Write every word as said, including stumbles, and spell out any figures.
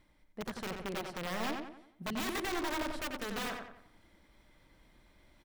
בטח של הקהילה שלהם, ולי זה גם גורם עכשיו, אתה יודע,